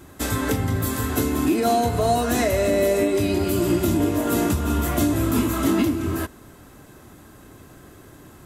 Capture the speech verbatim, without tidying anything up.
Io vorrei